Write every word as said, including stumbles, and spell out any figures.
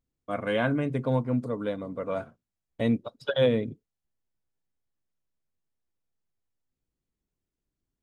Pues realmente como que un problema, en verdad. Entonces,